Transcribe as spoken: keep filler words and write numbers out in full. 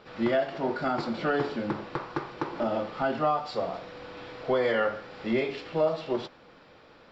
the actual concentration of hydroxide, where the H plus was